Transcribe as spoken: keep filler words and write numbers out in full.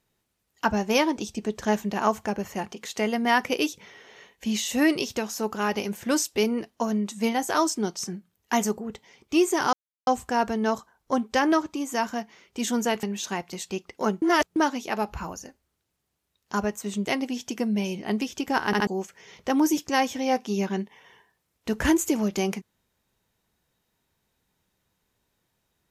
Aber während ich die betreffende Aufgabe fertigstelle, merke ich, wie schön ich doch so gerade im Fluss bin und will das ausnutzen. Also gut, diese Aufgabe noch und dann noch die Sache, die schon seit meinem Schreibtisch liegt. Und dann mache ich aber Pause. Aber zwischen eine wichtige Mail, ein wichtiger Anruf, da muss ich gleich reagieren. Du kannst dir wohl denken,